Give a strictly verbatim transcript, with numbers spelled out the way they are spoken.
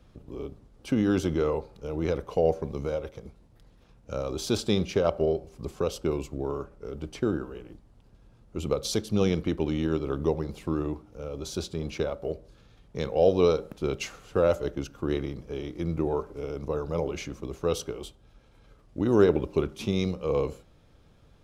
Uh, two years ago, uh, we had a call from the Vatican. Uh, the Sistine Chapel, the frescoes were uh, deteriorating. There's about six million people a year that are going through uh, the Sistine Chapel, and all the uh, traffic is creating an indoor uh, environmental issue for the frescoes. We were able to put a team of